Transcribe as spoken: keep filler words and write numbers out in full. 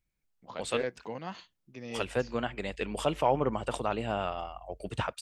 مخالفات وصلت. جنح، جنيات. مخالفات جناح جنيهات. المخالفه عمر ما هتاخد عليها عقوبه حبس.